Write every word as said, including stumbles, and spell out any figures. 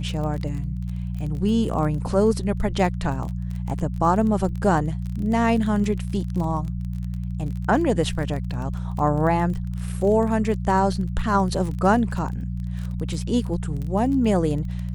Michel Ardan, and we are enclosed in a projectile at the bottom of a gun nine hundred feet long. And under this projectile are rammed four hundred thousand pounds of gun cotton, which is equal to one million